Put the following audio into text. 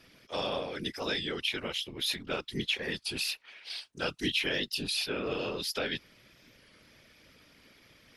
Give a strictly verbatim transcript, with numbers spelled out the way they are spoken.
Николай я очень рад, что вы всегда отмечаетесь, отмечаетесь, ставите